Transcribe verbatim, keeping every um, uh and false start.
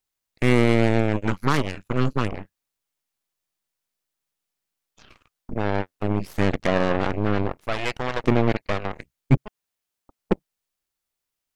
Eh, los mayas, fueron los mayas. No, ni cerca, ¿verdad? No, no, fallé como latinoamericano.